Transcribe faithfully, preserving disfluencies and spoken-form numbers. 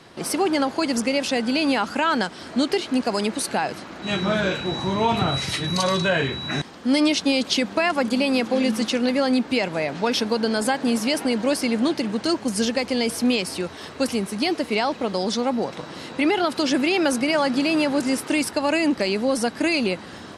Сегодня на входе в сгоревшее отделение охрана. Внутрь никого не пускают. Охрана от мародеров. Нынешнее ЧП в отделении по улице Черновила не первое. Больше года назад неизвестные бросили внутрь бутылку с зажигательной смесью. После инцидента филиал продолжил работу. Примерно в то же время сгорело отделение возле Стрийского рынка. Его закрыли.